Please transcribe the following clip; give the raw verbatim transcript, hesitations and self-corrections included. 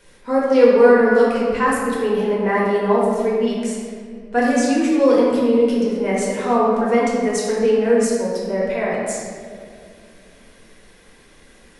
Hardly a word or look had passed between him and Maggie in all the three weeks, but his usual incommunicativeness at home prevented this from being noticeable to their parents.